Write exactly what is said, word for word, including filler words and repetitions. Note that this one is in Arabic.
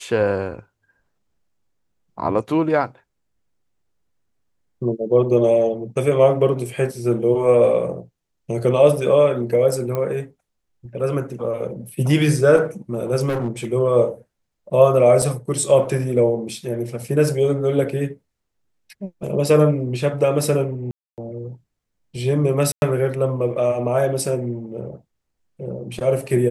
آه، على طول يعني. أنا برضه أنا متفق معاك برضه في حتة اللي هو أنا كان قصدي أه الجواز اللي هو إيه، أنت لازم تبقى في دي بالذات، ما لازم مش اللي هو أه أنا لو عايز آخد كورس أه ابتدي، لو مش يعني ففي ناس بيقول بيقول لك إيه، أنا مثلا مش هبدأ مثلا جيم مثلا غير لما أبقى معايا مثلا آه، مش عارف كرياتين